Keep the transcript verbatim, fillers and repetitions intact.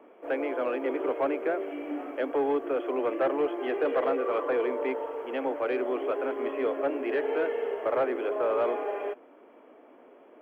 Tècnics amb la línia microfònica, hem pogut solucionar-los i estem parlant des de l'Estadi Olímpic i anem a oferir-vos la transmissió en directe per Ràdio Vilassar de Dalt